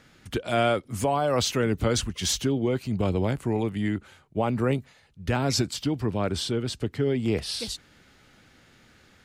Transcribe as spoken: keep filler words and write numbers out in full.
uh, via Australia Post, which is still working, by the way, for all of you wondering. Does it still provide a service? Pakua, yes. Yes.